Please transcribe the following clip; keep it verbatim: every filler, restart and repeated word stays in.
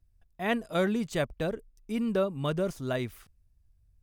And early chapter in the mother's life.